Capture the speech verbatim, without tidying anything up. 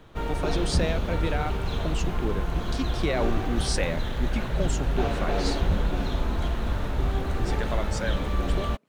Vou fazer o C E A para virar consultora. O que, que é o, o C E A? O que, que o consultor faz? Você quer falar do C E A?